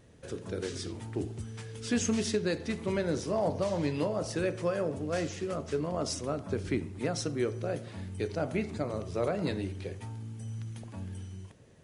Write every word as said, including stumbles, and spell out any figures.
Те recimo tu. Svi su mislili da je Tito mene zvao, dao mi novac i rekao, evo, Bulajić, imate novac, radite film. Ja sam bio taj, jer ta bitka za ranjenike